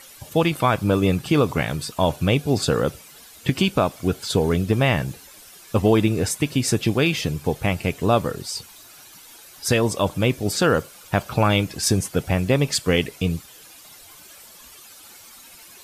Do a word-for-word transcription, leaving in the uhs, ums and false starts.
forty-five million kilograms of maple syrup to keep up with soaring demand, avoiding a sticky situation for pancake lovers. Sales of maple syrup have climbed since the pandemic spread in